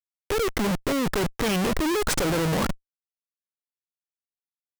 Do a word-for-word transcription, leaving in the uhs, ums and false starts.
It would be a good thing if it mixed a little more.